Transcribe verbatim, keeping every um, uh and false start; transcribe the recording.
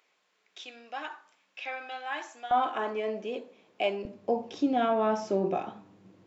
Kimbap, Caramelized Maui Onion Dip and Okinawa Soba